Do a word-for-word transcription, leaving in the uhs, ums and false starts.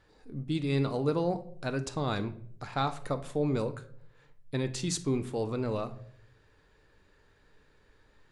Beat in a little at a time, a half cupful milk and a teaspoonful vanilla.